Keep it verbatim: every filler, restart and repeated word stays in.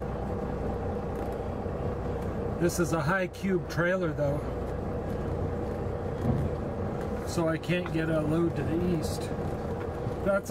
This is a high cube trailer though, so I can't get a load to the east. That's